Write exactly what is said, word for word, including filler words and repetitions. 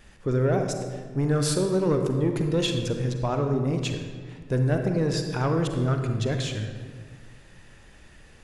For the rest, we know so little of the new conditions of his bodily nature that nothing is ours beyond conjecture.